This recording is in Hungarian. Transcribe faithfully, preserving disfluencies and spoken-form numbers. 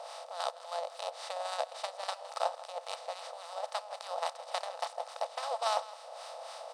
napból, és, és ezzel a munkakérdéssel is úgy voltam, hogy jó, hát hogyha nem veszek sehova,